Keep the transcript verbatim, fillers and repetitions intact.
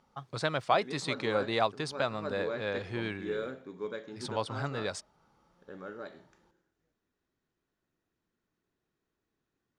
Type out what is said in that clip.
Och sen med fighter tycker jag det är alltid spännande eh, hur liksom vad som händer i deras. Am I right?